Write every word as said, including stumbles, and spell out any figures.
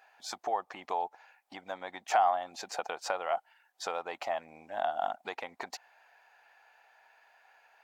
support people, give them a good challenge, et cetera, et cetera, so that they can uh, they can continue.